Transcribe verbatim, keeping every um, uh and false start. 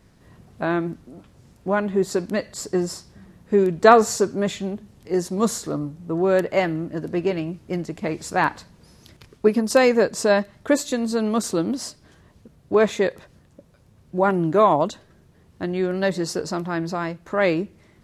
Um, one who submits is, who does submission is Muslim. The word M at the beginning indicates that. We can say that uh, Christians and Muslims worship one God, and you will notice that sometimes I pray